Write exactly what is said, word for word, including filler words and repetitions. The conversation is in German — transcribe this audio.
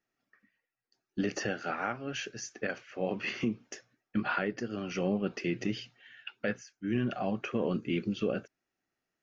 Literarisch ist er vorwiegend im heiteren Genre tätig, als Bühnenautor und ebenso als